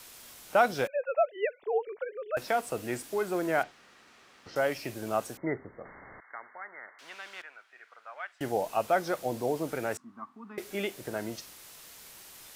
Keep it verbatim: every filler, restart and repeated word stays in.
Также начаться для использования окружающие двенадцать месяцев. Компания не намерена перепродавать его, а также он должен приносить доходы или экономические.